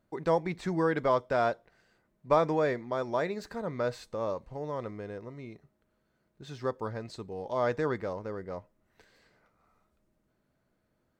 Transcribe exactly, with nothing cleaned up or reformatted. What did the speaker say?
Don't be too worried about that. By the way, my lighting's kind of messed up. Hold on a minute. Let me... This is reprehensible. Alright, there we go. There we go.